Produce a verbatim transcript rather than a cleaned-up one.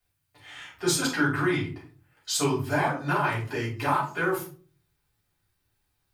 The sister agreed. So that night they got their